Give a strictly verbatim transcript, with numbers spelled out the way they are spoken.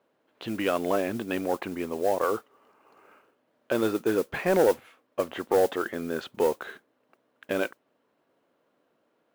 can be on land, and Namor can be in the water. And there's a, there's a panel of, of Gibraltar in this book, and it